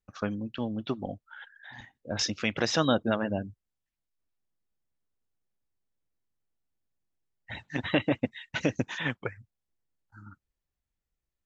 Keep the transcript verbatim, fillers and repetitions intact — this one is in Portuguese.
Foi muito, muito bom. Assim, foi impressionante, na verdade.